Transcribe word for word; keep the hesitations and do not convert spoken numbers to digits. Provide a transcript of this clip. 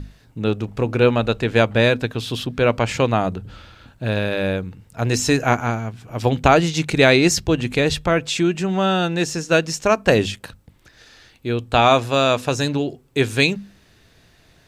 do, do programa da T V aberta, que eu sou super apaixonado. É, a, necess... a, a, a vontade de criar esse podcast partiu de uma necessidade estratégica. Eu estava fazendo evento